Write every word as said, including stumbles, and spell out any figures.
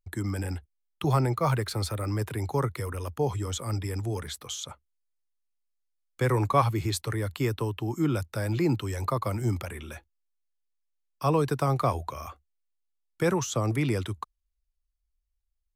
tuhatkahdeksansadan metrin korkeudella Pohjois-Andien vuoristossa. Perun kahvihistoria kietoutuu yllättäen lintujen kakan ympärille. Aloitetaan kaukaa. Perussa on viljelty